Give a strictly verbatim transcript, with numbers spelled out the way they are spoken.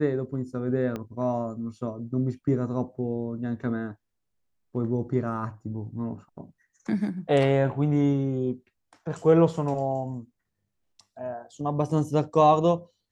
Sì, dopo inizio a vederlo, però non so, non mi ispira troppo neanche a me. Poi boh, pirati, boh, non lo so. E quindi per quello sono, eh, sono abbastanza d'accordo.